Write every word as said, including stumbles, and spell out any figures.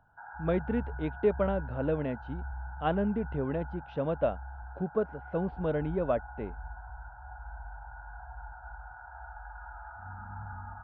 मैत्रीत एकटेपणा घालवण्याची, आनंदी ठेवण्याची क्षमता खूपच संस्मरणीय वाटते.